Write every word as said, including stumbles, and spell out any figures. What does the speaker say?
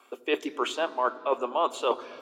the fifty percent mark of the month. So